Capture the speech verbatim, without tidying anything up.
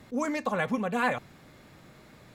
อุ้ยไม่ตอนแหลพูดมาได้เหรอ